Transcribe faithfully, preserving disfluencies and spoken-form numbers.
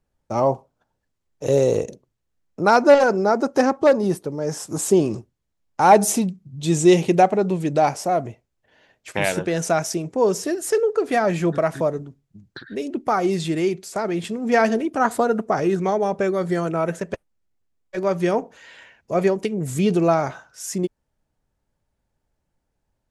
tal. É, nada, nada terraplanista, mas assim, há de se dizer que dá pra duvidar, sabe? Tipo, se Cara, pensar assim, pô, você você nunca viajou pra fora do, nem do país direito, sabe? A gente não viaja nem pra fora do país, mal mal pega o avião, e na hora que você pega o avião, o avião tem um vidro lá